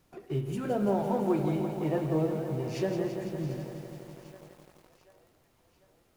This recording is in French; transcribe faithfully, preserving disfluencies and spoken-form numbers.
est violemment renvoyé et l'album n'est jamais publié.